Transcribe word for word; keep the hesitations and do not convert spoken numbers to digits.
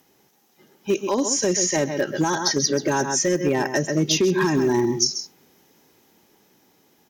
He also said that Vlachs regard Serbia as their true homeland.